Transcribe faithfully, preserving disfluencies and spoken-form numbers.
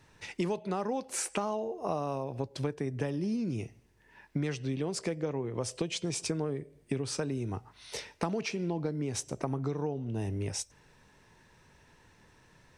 И вот народ стал а, вот в этой долине между Илионской горой, восточной стеной Иерусалима. Там очень много места, там огромное место.